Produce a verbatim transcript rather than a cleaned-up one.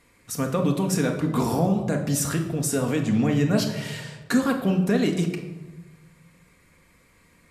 ce matin, d'autant que c'est la plus grande tapisserie conservée du Moyen-Âge. Que raconte-t-elle et, et